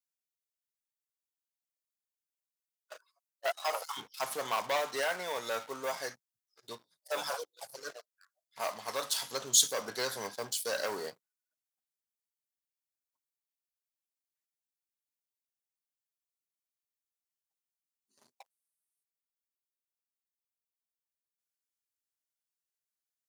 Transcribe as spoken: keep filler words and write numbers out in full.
حفلة حفلة مع بعض يعني والّا كل واحد لوحده؟ أصل أنا ما حضرتش حفلات ح ما حضرتش حفلات موسيقى قبل كده، فما بافهمش فيها أوي يعني.